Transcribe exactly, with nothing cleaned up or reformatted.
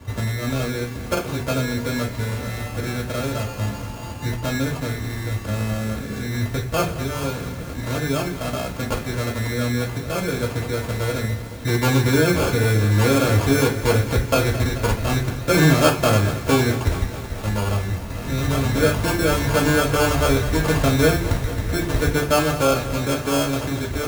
Bueno, esta cosita también tema que serie de tradera con estando eso y este espacio igual dinámica para compartir a la comunidad universitaria y la sociedad salvadoreña. Y como te digo, muy agradecido por este espacio que es una gasta de la pública salvadoreña. Y bueno, voy a decir un saludo a todos los radioescuchas también, que estamos a responder todas las iniciativas.